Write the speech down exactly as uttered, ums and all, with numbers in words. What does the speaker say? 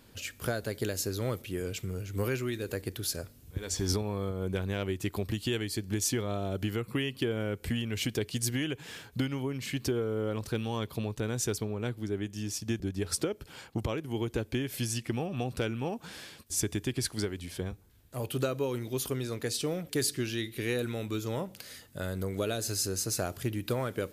Je suis prêt à attaquer la saison et puis euh, je, me, je me réjouis d'attaquer tout ça. La saison euh, dernière avait été compliquée avec cette blessure à Beaver Creek, euh, puis une chute à Kitzbühel, de nouveau une chute euh, à l'entraînement à Crans-Montana. C'est à ce moment-là que vous avez décidé de dire stop. Vous parlez de vous retaper physiquement, mentalement. Cet été, qu'est-ce que vous avez dû faire ? Alors tout d'abord, une grosse remise en question. Qu'est-ce que j'ai réellement besoin ? euh, Donc voilà, ça, ça, ça, ça a pris du temps. Et puis